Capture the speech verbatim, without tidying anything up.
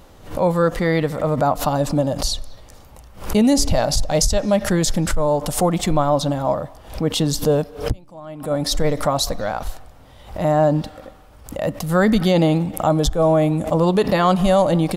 over a period of, of about five minutes. In this test, I set my cruise control to forty-two miles an hour, which is the pink line going straight across the graph. And at the very beginning, I was going a little bit downhill, and you could